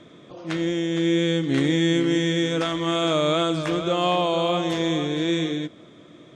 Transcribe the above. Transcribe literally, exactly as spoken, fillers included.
میمیرم از جدایی